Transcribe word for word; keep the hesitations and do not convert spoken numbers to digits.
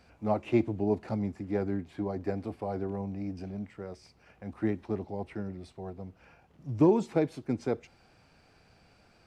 not capable of coming together to identify their own needs and interests and create political alternatives for them. Those types of conceptions